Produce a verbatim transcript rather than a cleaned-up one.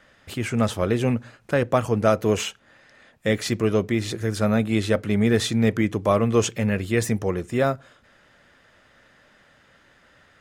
αρχίσουν να ασφαλίζουν τα υπάρχοντά τους. Έξι προειδοποιήσεις έκτακτης ανάγκης για πλημμύρες είναι επί του παρόντος ενεργές στην πολιτεία.